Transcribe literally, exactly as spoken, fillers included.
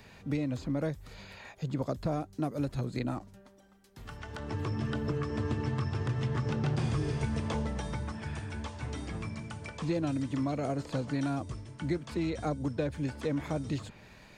بين سمره حجي بقتا نبعلة توزينا زينا نمجمار أرسل زينا قبطي أب قداي فلسطين حدث